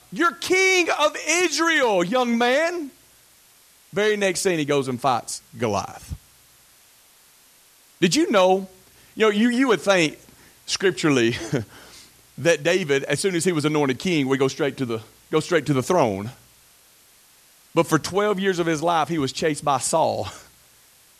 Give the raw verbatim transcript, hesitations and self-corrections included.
You're king of Israel, young man. Very next scene, he goes and fights Goliath. Did you know, you know, you, you would think scripturally that David, as soon as he was anointed king, would go straight to the, go straight to the throne. But for twelve years of his life, he was chased by Saul.